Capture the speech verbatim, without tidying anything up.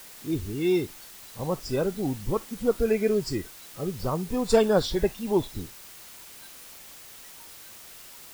এ হে, আমার চেয়ারে তো উদ্ভট কিছু একটা লেগে রয়েছে, আমি জানতেও চাই না সেটা কি বস্তু।